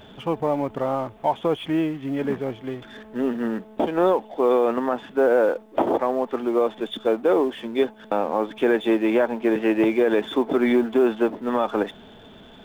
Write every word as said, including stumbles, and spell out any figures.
So'z bilan o'tiraman. Oqsochli, jingalak sochli. Mhm. Shuni nimasida promotorlik ostida chiqadi-da, u shunga hozir kelajakda, yaqin kelajakdagi super yulduz deb nima qilish.